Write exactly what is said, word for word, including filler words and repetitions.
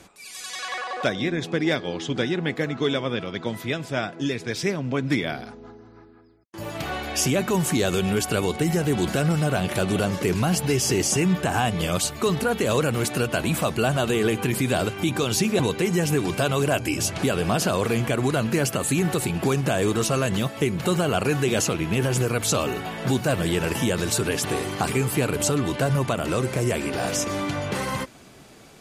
Talleres Periago, su taller mecánico y lavadero de confianza, les desea un buen día. Si ha confiado en nuestra botella de butano naranja durante más de sesenta años, contrate ahora nuestra tarifa plana de electricidad y consiga botellas de butano gratis. Y además ahorre en carburante hasta ciento cincuenta euros al año en toda la red de gasolineras de Repsol. Butano y Energía del Sureste. Agencia Repsol Butano para Lorca y Águilas.